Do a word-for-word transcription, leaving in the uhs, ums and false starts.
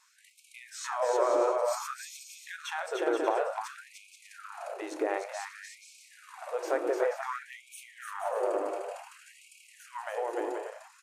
So, uh, chats have been about these gangs. Looks like they may have